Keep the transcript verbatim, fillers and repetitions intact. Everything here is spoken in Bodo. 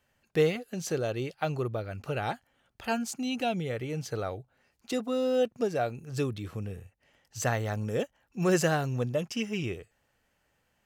बे ओनसोलारि आंगुर बागानफोरा फ्रान्सनि गामियारि ओनसोलाव जोबोद मोजां जौ दिहुनो, जाय आंनो मोजां मोन्दांथि होयो।